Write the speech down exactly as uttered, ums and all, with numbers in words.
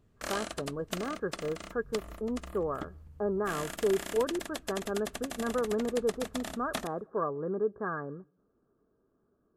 Fashion with mattresses purchased in-store. And now save forty percent on the Sleep Number limited edition smart bed for a limited time.